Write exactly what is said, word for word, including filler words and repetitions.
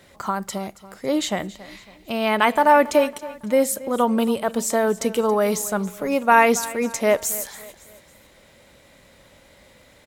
content creation. And I thought I would take this little mini episode to give away some free advice, free tips,